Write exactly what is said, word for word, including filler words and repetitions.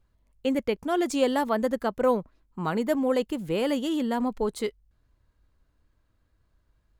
இந்த டெக்னாலஜி எல்லாம் வந்ததுக்கு அப்புறம் மனித மூளைக்கு வேலையே இல்லாம போச்சு.